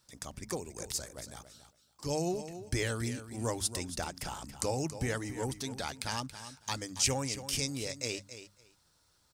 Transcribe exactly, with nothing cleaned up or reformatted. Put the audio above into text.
and Company. Go to the website right now. Goldberry Roasting dot com. Goldberry Roasting dot com. I'm enjoying Kenya A.